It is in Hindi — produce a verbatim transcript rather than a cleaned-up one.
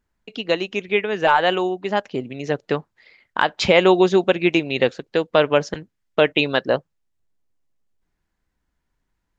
कि गली क्रिकेट में ज्यादा लोगों के साथ खेल भी नहीं सकते हो। आप छह लोगों से ऊपर की टीम नहीं रख सकते हो पर पर्सन, पर टीम मतलब।